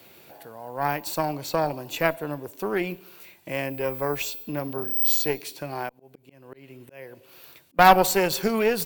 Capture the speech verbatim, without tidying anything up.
All right, Song of Solomon, chapter number three, and uh, verse number six tonight. We'll begin reading there. The Bible says, "Who is